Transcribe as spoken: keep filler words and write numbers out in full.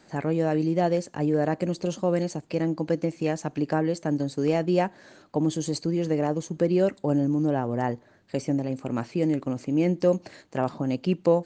desarrollo de habilidades ayudará a que nuestros jóvenes adquieran competencias aplicables tanto en su día a día como en sus estudios de grado superior o en el mundo laboral. Gestión de la información y el conocimiento, trabajo en equipo,